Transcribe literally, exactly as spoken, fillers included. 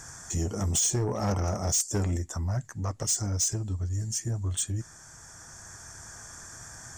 I amb seu ara a Sterlitamak va passar a ser d'obediència bolxevic.